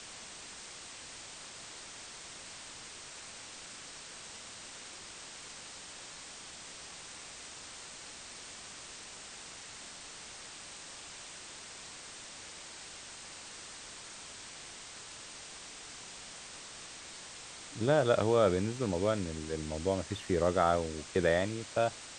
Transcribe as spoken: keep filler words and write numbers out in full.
لا لا، هو بالنسبه للموضوع ان ال- الموضوع ما فيش فيه رجعه وكده يعني،